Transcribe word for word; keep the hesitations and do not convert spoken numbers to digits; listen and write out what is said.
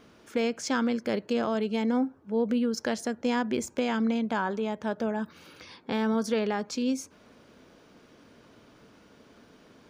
Flex शामिल करके oregano वो भी यूज़ कर सकते हैं आप। इस पे हमने डाल दिया था थोड़ा मोज़रेला चीज़।